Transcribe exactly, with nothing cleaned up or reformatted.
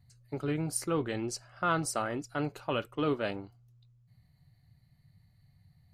including slogans, hand signs, and colored clothing.